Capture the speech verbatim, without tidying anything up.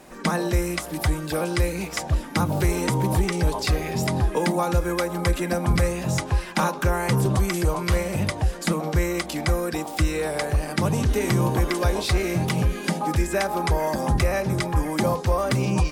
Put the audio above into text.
My legs between your legs, my face between your chest. Oh, I love it when you're making a mess. I grind to be your man, so make you know the fear. Money day, oh baby, why you shaking? You deserve more, girl, you know your body.